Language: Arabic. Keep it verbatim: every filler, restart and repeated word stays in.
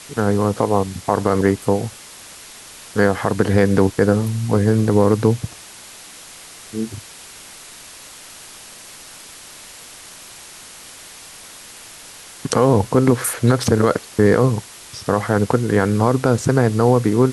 أيوة طبعا، حرب أمريكا و- اللي هي حرب الهند وكده، والهند برضو. اه كله في نفس الوقت اه. الصراحة يعني كل يعني النهاردة سمع إن هو بيقول